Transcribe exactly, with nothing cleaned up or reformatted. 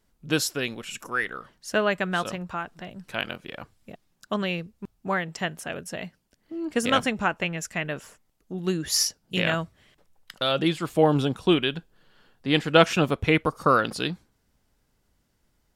this thing, which is greater. So like a melting so, pot thing. Kind of, yeah. Yeah. Only more intense, I would say. Because the yeah. melting pot thing is kind of loose, you yeah. know? Uh, these reforms included the introduction of a paper currency,